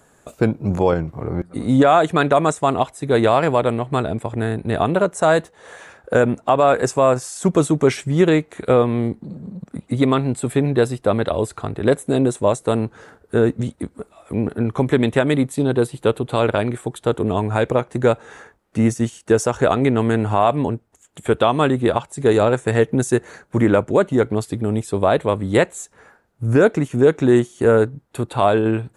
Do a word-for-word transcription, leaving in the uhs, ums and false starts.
finden wollen? Oder wie? Ja, ich meine, damals waren achtziger Jahre, war dann nochmal einfach eine, eine andere Zeit. Ähm, aber es war super, super schwierig, ähm, jemanden zu finden, der sich damit auskannte. Letzten Endes war es dann äh, wie, ein, ein Komplementärmediziner, der sich da total reingefuchst hat und auch ein Heilpraktiker, die sich der Sache angenommen haben und für damalige achtziger Jahre Verhältnisse, wo die Labordiagnostik noch nicht so weit war wie jetzt, wirklich, wirklich äh, total